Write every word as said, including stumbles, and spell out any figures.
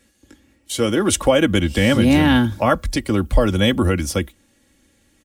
So there was quite a bit of damage. Yeah. In our particular part of the neighborhood, it's like